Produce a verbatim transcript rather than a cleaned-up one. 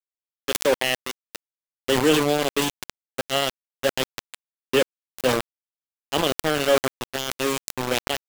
just so happy. They really want to be uh, so I'm going to turn it over to John News, who I